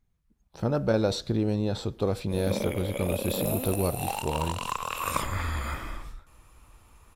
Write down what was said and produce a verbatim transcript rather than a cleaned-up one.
Fa una bella scrivania sotto la finestra, così quando sei seduta guardi fuori.